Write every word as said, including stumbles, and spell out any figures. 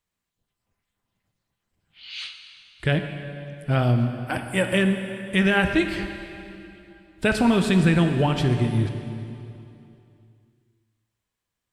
Okay? Um, I, and, and I think that's one of those things they don't want you to get used to.